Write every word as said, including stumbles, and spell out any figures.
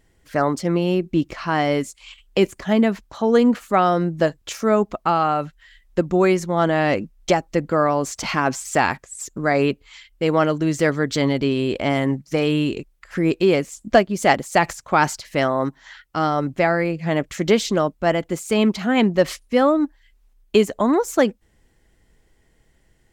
film to me because it's kind of pulling from the trope of the boys want to get the girls to have sex, right? They want to lose their virginity, and they create, it's like you said, a sex quest film, um, very kind of traditional, but at the same time, the film is almost like